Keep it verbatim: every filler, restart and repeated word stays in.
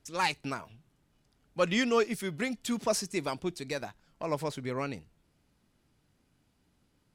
light now. But do you know if you bring two positive and put together, all of us will be running.